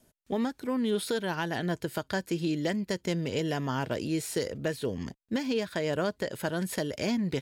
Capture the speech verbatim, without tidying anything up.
وماكرون يصر على أن اتفاقاته لن تتم إلا مع الرئيس بازوم. ما هي خيارات فرنسا الآن